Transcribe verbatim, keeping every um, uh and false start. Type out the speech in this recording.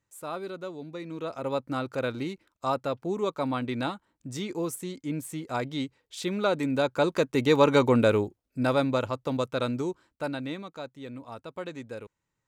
ಸಾವಿರದ ಒಂಬೈನೂರ ಅರವತ್ನಾಲ್ಕರಲ್ಲಿ, ಆತ ಪೂರ್ವ ಕಮಾಂಡಿನ ಜಿಒಸಿ ಇನ್ ಸಿ ಆಗಿ ಶಿಮ್ಲಾದಿಂದ ಕಲ್ಕತ್ತೆಗೆ ವರ್ಗಗೊಂಡರು, ನವೆಂಬರ್ ಹತ್ತೊಂಬತ್ತರಂದು ತನ್ನ ನೇಮಕಾತಿಯನ್ನು ಆತ ಪಡೆದಿದ್ದರು.